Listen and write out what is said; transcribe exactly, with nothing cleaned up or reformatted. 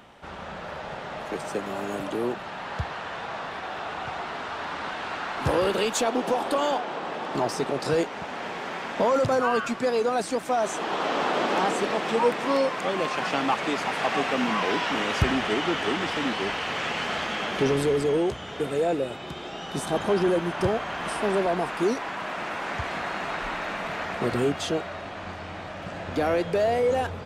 Cristiano Ronaldo. Modric à bout portant. Non, c'est contré. Oh, le ballon récupéré dans la surface. Ah, c'est manqué le feu. Oh, il a cherché à marquer sans frapper comme une brute, mais c'est loupé, de peu, mais c'est loupé. Toujours zéro zéro. Le Real qui se rapproche de la mi-temps sans avoir marqué. Modric. Gareth Bale.